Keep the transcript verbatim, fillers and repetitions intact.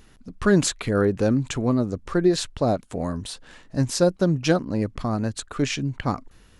The prince carried them to one of the prettiest platforms, and set them gently upon its cushioned top.